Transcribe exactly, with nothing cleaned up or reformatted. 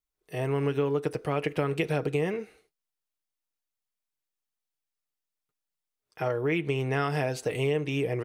And when we go look at the project on GitHub again, our README now has the A M D and